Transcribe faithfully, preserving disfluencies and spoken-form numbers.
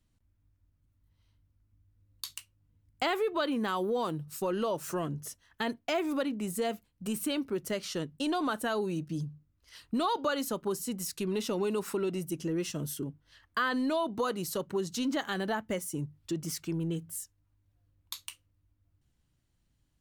Everybody na one for law front, and everybody deserve the same protection, e no matter who e be. Nobody suppose see discrimination wey no follow this declaration so, and nobody suppose ginger another person to discriminate.